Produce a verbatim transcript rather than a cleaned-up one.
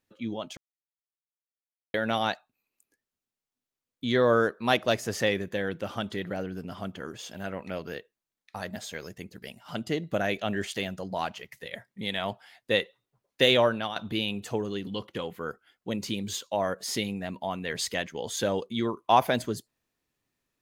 you want to. They're not. Your Mike likes to say that they're the hunted rather than the hunters, and I don't know that I necessarily think they're being hunted, but I understand the logic there. You know, that they are not being totally looked over when teams are seeing them on their schedule. So your offense was